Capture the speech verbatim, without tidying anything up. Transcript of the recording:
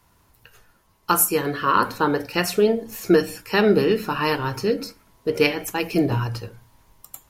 Ossian Hart war mit Catherine Smith Campbell verheiratet, mit der er zwei Kinder hatte.